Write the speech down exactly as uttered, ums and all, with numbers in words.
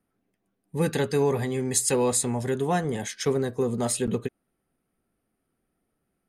Витрати органів місцевого самоврядування, що виникли внаслідок